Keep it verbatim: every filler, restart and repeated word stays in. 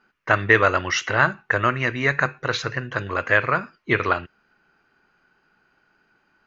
També va demostrar que no n'hi havia cap precedent d'Anglaterra, Irlanda.